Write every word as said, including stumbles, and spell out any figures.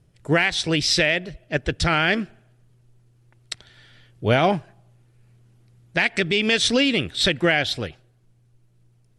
Grassley said at the time. Well, that could be misleading, said Grassley.